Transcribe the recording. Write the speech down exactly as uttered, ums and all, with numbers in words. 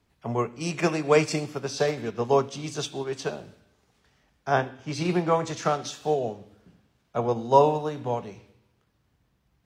And we're eagerly waiting for the Savior. The Lord Jesus will return. And he's even going to transform our lowly body